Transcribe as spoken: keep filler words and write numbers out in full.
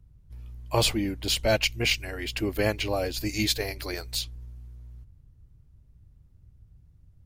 Oswiu dispatched missionaries to evangelize the East Anglians.